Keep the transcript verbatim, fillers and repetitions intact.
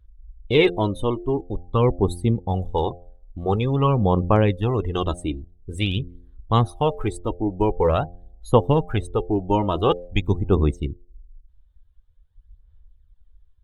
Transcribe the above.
এই অঞ্চলটোৰ উত্তৰ-পশ্চিম অংশ মনিউলৰ মনপা ৰাজ্যৰ অধীনত আছিল, যি পাঁচশ খ্ৰীষ্টপূৰ্বৰ পৰা ছশ খ্ৰীষ্টপূৰ্বৰ মাজত বিকশিত হৈছিল।